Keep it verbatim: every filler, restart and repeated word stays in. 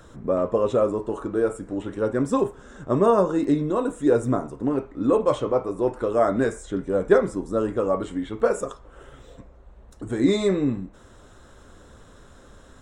בפרשה הזאת תוך כדי הסיפור של קריאת ים סוף. אמר הרי אינו לפי הזמן, זאת אומרת לא בשבת הזאת קרה הנס של קריאת ים סוף, זה הרי קרה בשביעי של פסח. ואם